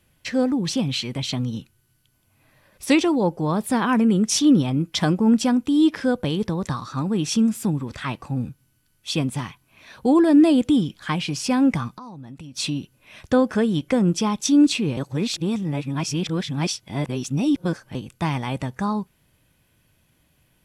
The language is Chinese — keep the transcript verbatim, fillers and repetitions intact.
车路线时的声音。随着我国在二零零七年成功将第一颗北斗导航卫星送入太空，现在无论内地还是香港、澳门地区，都可以更加精确回识了人啊，写出什么呃给内部会带来的高。